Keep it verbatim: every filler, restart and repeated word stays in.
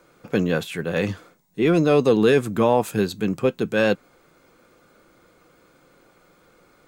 happened yesterday. Even though the Live Golf has been put to bed,